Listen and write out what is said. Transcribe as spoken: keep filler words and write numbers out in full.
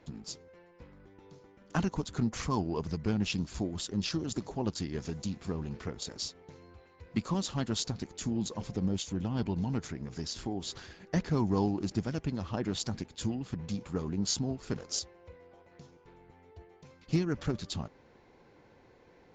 buttons. Adequate control of the burnishing force ensures the quality of a deep rolling process. Because hydrostatic tools offer the most reliable monitoring of this force, EcoRoll is developing a hydrostatic tool for deep rolling small fillets. Here a prototype